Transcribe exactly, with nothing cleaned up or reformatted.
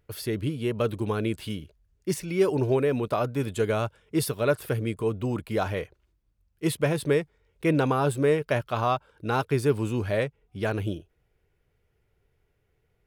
سے بھی یہ بدگمانی تھی اس لیے انہوں نے متعدد جگہ اس غلط فہمی کو دور کیا ہے اس بحث میں کہ نماز میں قہقہہ ناقض وضو ہے یا نہیں۔